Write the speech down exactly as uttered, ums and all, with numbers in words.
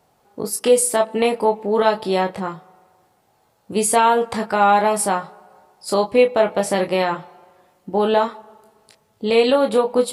उसके सपने को पूरा किया था। विशाल थकारा सा सोफे पर पसर गया, बोला, ले लो जो कुछ